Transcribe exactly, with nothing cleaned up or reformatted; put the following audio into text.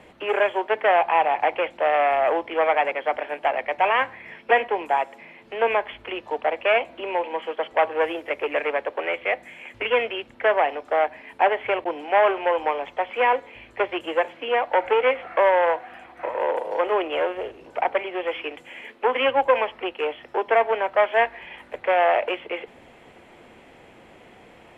I resulta que ara, aquesta última vegada que es va presentar de català, l'han tombat. No m'explico per què, i molts Mossos d'Esquadra de dintre que ell ha arribat a conèixer, li han dit que, bueno, que ha de ser algun molt, molt, molt especial, que es digui García o Pérez o, o, o Núñez, apellidos així. Voldria que m'ho expliqués. Ho trobo una cosa que és... és